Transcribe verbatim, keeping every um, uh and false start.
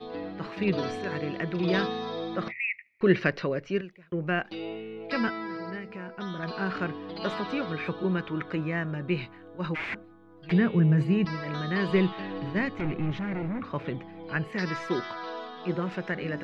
تخفيض سعر الأدوية، تخفيض كلفة فواتير الكهرباء. كما أن هناك أمرا آخر تستطيع الحكومة القيام به، وهو بناء المزيد من المنازل ذات الإيجار المنخفض عن سعر السوق، إضافة إلى